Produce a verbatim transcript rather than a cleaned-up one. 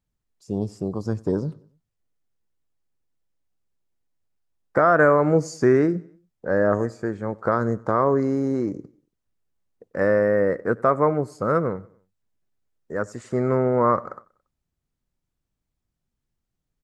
Sim, sim, com certeza. Cara, eu almocei, é, arroz, feijão, carne e tal, e é, eu tava almoçando e assistindo a...